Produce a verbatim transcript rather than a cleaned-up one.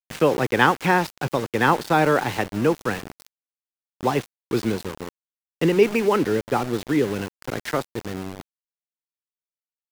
I felt like an outcast. I felt like an outsider. I had no friends. Life was miserable. And it made me wonder if God was real and could I trust him. And